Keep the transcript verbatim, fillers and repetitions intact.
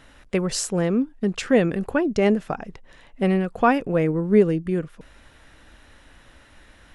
They were slim and trim and quite dandified, and in a quiet way were really beautiful.